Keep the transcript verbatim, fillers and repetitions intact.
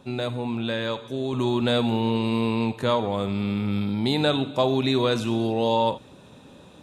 إنهم ليقولون منكرا من القول وزورا